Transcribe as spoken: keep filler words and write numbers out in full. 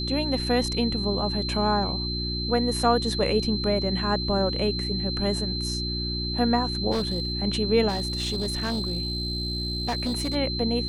During the first interval of her trial, when the soldiers were eating bread and hard-boiled eggs in her presence, her mouth watered and she realized she was hungry. But considered it beneath